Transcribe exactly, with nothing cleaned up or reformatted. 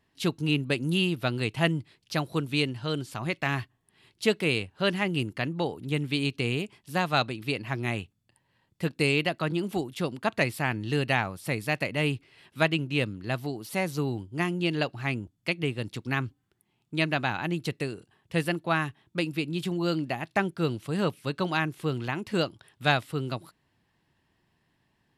chục nghìn bệnh nhi và người thân trong khuôn viên hơn sáu hectare. Chưa kể hơn hai nghìn cán bộ nhân viên y tế ra vào bệnh viện hàng ngày. Thực tế đã có những vụ trộm cắp tài sản lừa đảo xảy ra tại đây và đỉnh điểm là vụ xe dù ngang nhiên lộng hành cách đây gần chục năm. Nhằm đảm bảo an ninh trật tự, thời gian qua, Bệnh viện Nhi Trung ương đã tăng cường phối hợp với Công an phường Láng Thượng và phường Ngọc